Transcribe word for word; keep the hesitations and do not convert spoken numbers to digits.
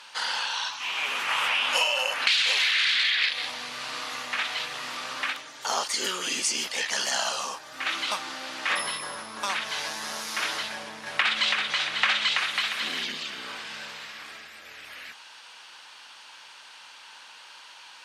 All too easy, Piccolo. Oh. Oh.